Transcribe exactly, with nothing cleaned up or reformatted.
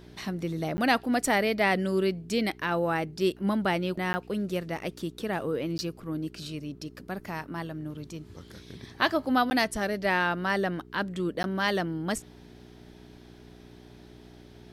Alhamdulillah. Muna kuma tare da Nuruddin Awade, mamba ne na kungiyar da ake kira O N G Chronic Juridic. Barka Malam Nuruddin. Haka kuma muna tare da Malam Abdu dan Malam Mas